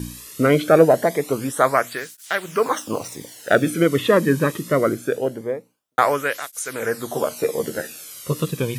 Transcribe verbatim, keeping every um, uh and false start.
nainstalo batake to vysavače, aj doma nosí. Aby sme všade zachytávali C O dva, naozaj ak chceme redukovať C O dva. V podstate ten